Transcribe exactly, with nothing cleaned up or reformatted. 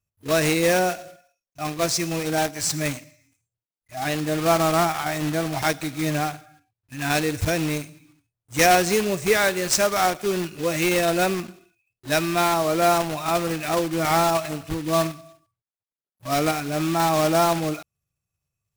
وهي تنقسم إلى قسمين عند البررة عند المحققين من أهل الفن: جازم فعل سبعة وهي لم لما ولام أمر أو دعاء تضم، ولا لما ولام